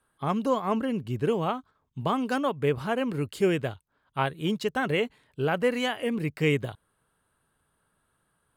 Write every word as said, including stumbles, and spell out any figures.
ᱟᱢ ᱫᱚ ᱟᱢᱨᱮᱱ ᱜᱤᱫᱽᱨᱟᱹᱣᱟᱜ ᱵᱟᱝ ᱜᱟᱱᱚᱜ ᱵᱮᱣᱦᱟᱨᱮᱢ ᱨᱩᱠᱷᱤᱭᱟᱹᱣ ᱮᱫᱟ ᱟᱨ ᱤᱧ ᱪᱮᱛᱟᱱ ᱨᱮ ᱞᱟᱫᱮ ᱨᱮᱭᱟᱜ ᱮᱢ ᱨᱤᱠᱟᱹ ᱮᱫᱟ ᱾